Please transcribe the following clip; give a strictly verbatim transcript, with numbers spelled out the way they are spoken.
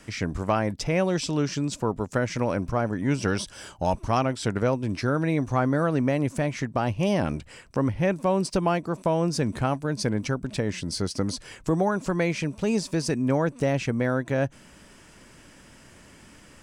Provide tailored solutions for professional and private users. All products are developed in Germany and primarily manufactured by hand, from headphones to microphones and conference and interpretation systems. For more information, please visit north america